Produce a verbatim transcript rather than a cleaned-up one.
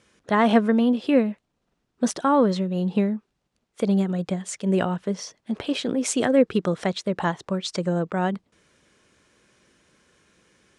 But I have remained here, must always remain here, sitting at my desk in the office and patiently see other people fetch their passports to go abroad.